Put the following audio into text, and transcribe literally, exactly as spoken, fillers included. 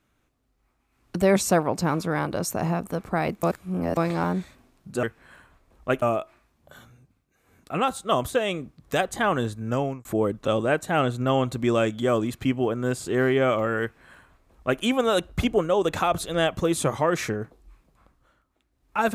There's several towns around us that have the Pride going on. Like, uh, I'm not, no, I'm saying that town is known for it, though. That town is known to be like, yo, these people in this area are, like, even the like, people know the cops in that place are harsher.